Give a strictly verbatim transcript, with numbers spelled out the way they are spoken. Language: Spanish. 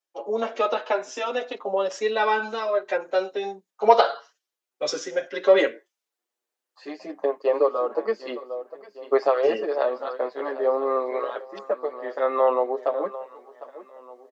unas que otras canciones que como decir la banda o el cantante como tal. No sé si me explico bien. Sí, sí, te entiendo, la verdad que sí. Pues a veces, a veces las canciones de un, un artista, pues quizás no nos gusta mucho.